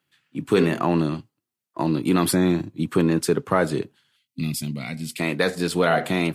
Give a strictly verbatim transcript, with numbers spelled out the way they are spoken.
you putting it on the, on the, you know what I'm saying? You putting it into the project. You know what I'm saying? But I just can't, that's just where I came